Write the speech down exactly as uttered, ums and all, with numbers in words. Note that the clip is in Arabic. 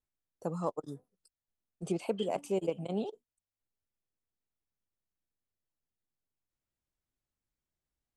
طب هقول، انتي بتحبي الاكل اللبناني؟